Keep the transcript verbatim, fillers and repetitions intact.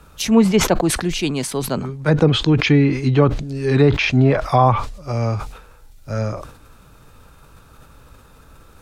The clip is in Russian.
Почему здесь такое исключение создано? В этом случае идет речь не о... Э, э,